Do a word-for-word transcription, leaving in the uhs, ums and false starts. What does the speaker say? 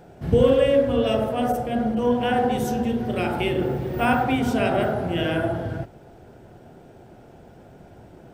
boleh melafazkan doa di sujud terakhir, tapi syaratnya